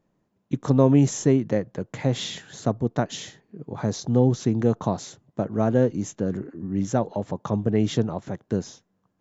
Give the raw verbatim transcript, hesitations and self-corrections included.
economists say that the cash sabotage has no single cause but rather is the result of a combination of factors